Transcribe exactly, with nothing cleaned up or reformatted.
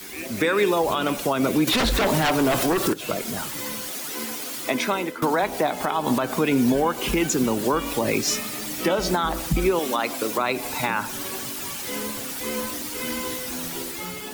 very low unemployment. We just don't have enough workers right now. And trying to correct that problem by putting more kids in the workplace does not feel like the right path